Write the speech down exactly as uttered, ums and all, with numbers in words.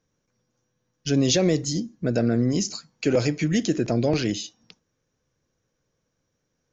Je n'ai jamais dit, madame la ministre, que la République était en danger.